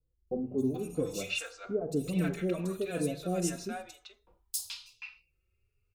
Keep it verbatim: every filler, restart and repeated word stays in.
omukuru w'eisheza tiyateka omukono n'eizooba lya sabiiti